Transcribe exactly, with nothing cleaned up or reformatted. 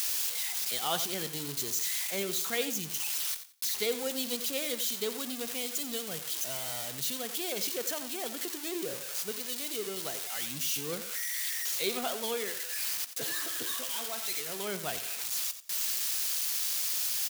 And all she had to do was just, and it was crazy. They wouldn't even care if she, they wouldn't even pay attention. They were like, uh, and she was like, yeah, she could tell me, yeah, look at the video. Look at the video. They was like, are you sure? Even her lawyer, I watched it, her lawyer was like,